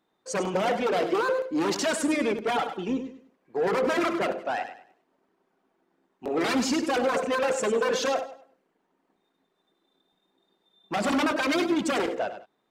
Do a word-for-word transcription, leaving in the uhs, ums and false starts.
संभाजीराजे यशस्वीरित्या आपली घोडदौड करताय. मुघलांशी चालू असलेला संघर्ष माझ्या मनात अनेक विचार येतात.